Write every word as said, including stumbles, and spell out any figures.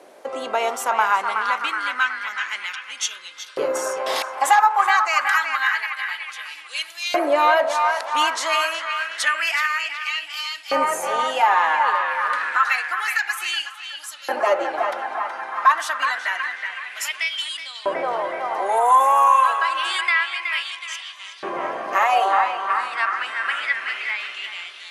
Matibay ang samahan ng labinlimang mga anak ni Joey. Yes. Kasama po natin ang mga anak naman ni Joey. Winwin, Yodge, B J, Joey Ann, M M, and Zia. Okay, kumusta ba si... Kumusta ba si daddy? Paano siya bilang daddy? Matalino. Oh! Hindi namin maiisip. Ay! Mahirap, mahirap, mahirap.